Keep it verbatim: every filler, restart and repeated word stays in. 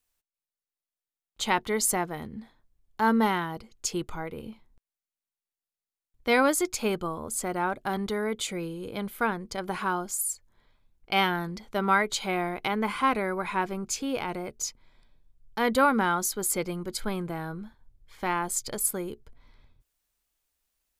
Chapter seven. A Mad Tea Party. There was a table set out under a tree in front of the house, and the March Hare and the Hatter were having tea at it. A Dormouse was sitting between them, fast asleep.